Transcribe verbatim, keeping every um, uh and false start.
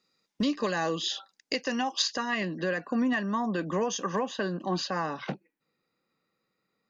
Nikolaus est un Ortsteil de la commune allemande de Groß Rosseln en Sarre.